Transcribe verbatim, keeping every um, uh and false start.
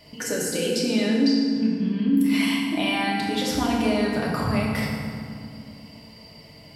So stay tuned. Mm-hmm. And we just want to give a quick